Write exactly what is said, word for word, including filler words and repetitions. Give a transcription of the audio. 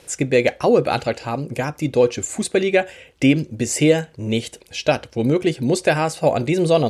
Erzgebirge Aue beantragt haben, gab die Deutsche Fußballliga dem bisher nicht statt. Womöglich muss der H S V an diesem Sonntag